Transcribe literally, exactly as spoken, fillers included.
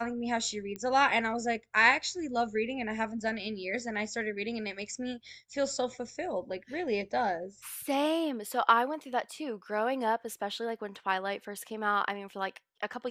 telling me how she reads a lot, and I was like, I actually love reading and I haven't done it in years, and I started reading and it makes me feel so fulfilled. Like, really, it does. Same. So I went through that too. Growing up, especially like when Twilight first came out, I mean, for like a couple